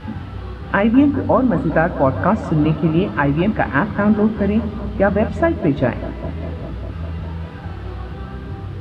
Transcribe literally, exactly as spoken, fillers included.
आई V M के और मज़ेदार पॉडकास्ट सुनने के लिए आई वी एम का ऐप डाउनलोड करें या वेबसाइट पर जाएं।